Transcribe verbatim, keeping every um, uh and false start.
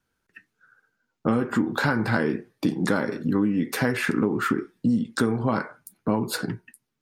而主看台顶盖由于开始漏水，亦更换包层。